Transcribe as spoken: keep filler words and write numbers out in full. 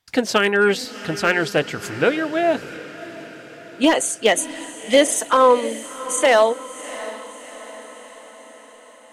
Consigners, consigners that you're familiar with? Yes, yes. This um, sale